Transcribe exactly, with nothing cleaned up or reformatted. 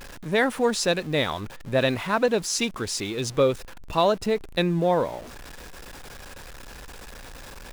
therefore set it down that an habit of secrecy is both politic and moral.